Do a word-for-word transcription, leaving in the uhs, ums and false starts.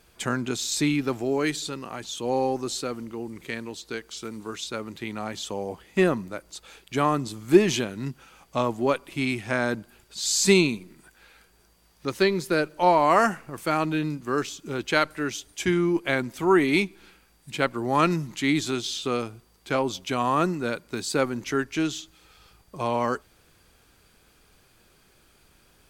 turned to see the voice, and I saw the seven golden candlesticks. And verse seventeen, I saw him. That's John's vision of what he had seen. The things that are are found in verse uh, chapters two and three. In chapter one, Jesus uh, tells John that the seven churches are